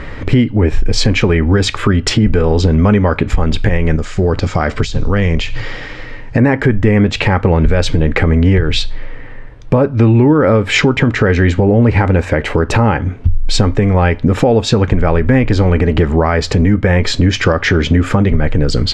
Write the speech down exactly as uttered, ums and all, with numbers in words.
compete with essentially risk-free T-bills and money market funds paying in the four to five percent range, and that could damage capital investment in coming years. But the lure of short-term treasuries will only have an effect for a time. Something like the fall of Silicon Valley Bank is only going to give rise to new banks, new structures, new funding mechanisms.